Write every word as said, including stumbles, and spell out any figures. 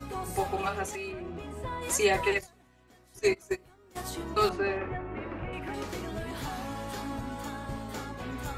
un poco más así, sí, a que sí, sí. Entonces,